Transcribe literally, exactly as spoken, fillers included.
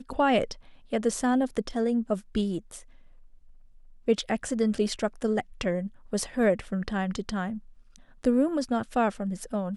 quiet, yet the sound of the telling of beads, which accidentally struck the lectern, was heard from time to time. The room was not far from his own,